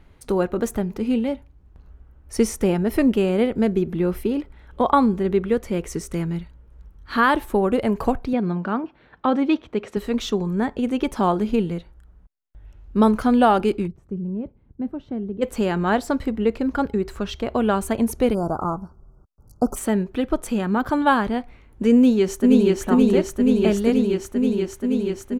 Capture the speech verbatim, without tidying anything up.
står på bestemte hyller. Systemet fungerer med Bibliofil og andre biblioteksystemer. Her får du en kort gjennomgang av de viktigste funksjonene i digitale hyller. Man kan lage utstillinger med forskjellige temaer som publikum kan utforske og la seg inspirere av. Eksempler på tema kan være de nyeste, nyeste, nyeste, nyeste, nyeste, nyeste, nyeste, nyeste,